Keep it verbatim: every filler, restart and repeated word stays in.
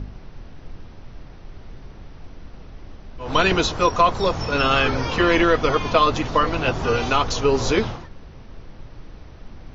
My name is Phil Cockcliffe, and I'm curator of the herpetology department at the Knoxville Zoo.